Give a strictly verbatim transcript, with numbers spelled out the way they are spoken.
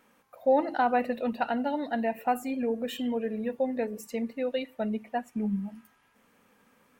Krohn arbeitet unter anderem an der Fuzzy-logischen Modellierung der Systemtheorie von Niklas Luhmann.